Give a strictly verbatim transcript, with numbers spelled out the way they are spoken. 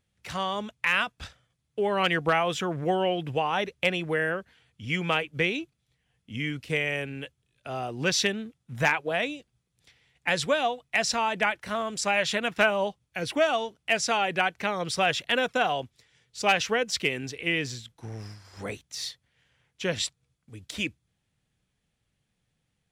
com app or on your browser worldwide, anywhere you might be. You can uh, listen that way. As well, si.com slash NFL. As well, si.com slash NFL slash Redskins is great. Just, we keep